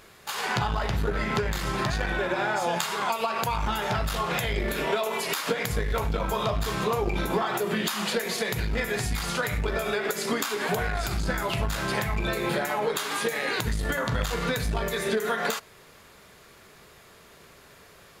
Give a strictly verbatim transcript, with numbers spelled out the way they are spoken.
I like pretty things, check it out. I like my hi-hats on A notes, basic, don't double up the flow. Ride the beat you chasing, in the seat straight with a lemon squeeze the quakes. Sounds from the town, they down with the ten. Experiment with this like it's different.